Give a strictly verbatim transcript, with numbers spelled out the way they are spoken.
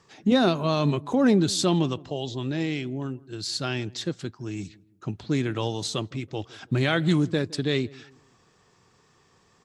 Yeah, um, according to some of the polls, and they weren't as scientifically completed, although some people may argue with that today,